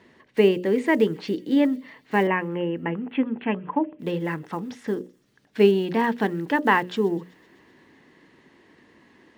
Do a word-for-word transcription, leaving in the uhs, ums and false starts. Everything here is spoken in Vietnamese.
về tới gia đình chị Yên và làng nghề bánh chưng Tranh Khúc để làm phóng sự. Vì đa phần các bà chủ